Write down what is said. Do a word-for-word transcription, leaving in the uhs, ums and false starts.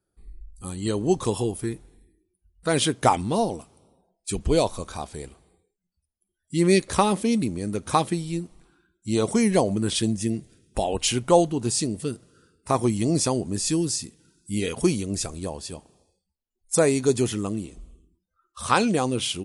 啊，也无可厚非。但是感冒了就不要喝咖啡了，因为咖啡里面的咖啡因也会让我们的神经保持高度的兴奋，它会影响我们休息，也会影响药效。再一个就是冷饮，寒凉的食